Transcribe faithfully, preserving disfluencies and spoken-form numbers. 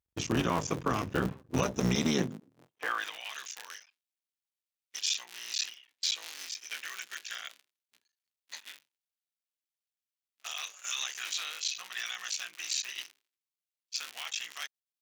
Just read off the prompter. Let the media carry the water for you. It's so easy. It's so easy. They're doing a good job. Uh, like there's a, somebody at M S N B C said watching